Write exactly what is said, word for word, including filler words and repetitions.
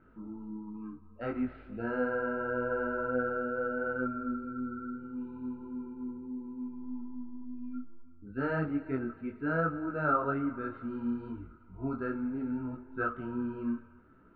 ألف لام ذلك الكتاب لا ريب فيه هدى للمتقين